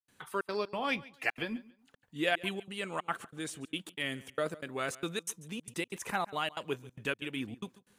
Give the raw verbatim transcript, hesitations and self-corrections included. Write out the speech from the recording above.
Rockford, Illinois, Kevin. Yeah, he will be in Rockford this week and throughout the Midwest. So this, these dates kind of line up with the W W E Loop